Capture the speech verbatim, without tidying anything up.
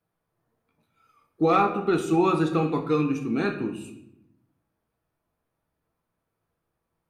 Quatro pessoas estão tocando instrumentos?